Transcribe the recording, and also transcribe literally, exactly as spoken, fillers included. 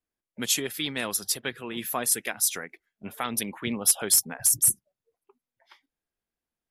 Mature females are typically physogastric and found in queenless host nests.